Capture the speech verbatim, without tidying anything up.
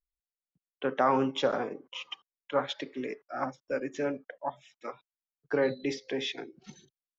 The town changed drastically as the result of the Great Depression.